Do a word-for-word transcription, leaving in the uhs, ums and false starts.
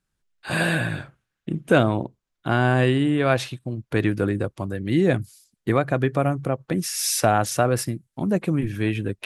Então, aí eu acho que com o período ali da pandemia, eu acabei parando para pensar, sabe assim, onde é que eu me vejo daqui